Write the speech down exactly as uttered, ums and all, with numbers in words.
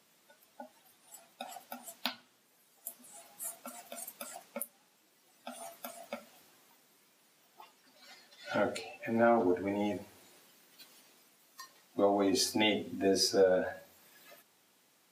Okay, and now what we need, we always need this uh,